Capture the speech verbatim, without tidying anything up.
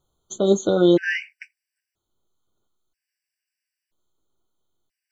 So sorry.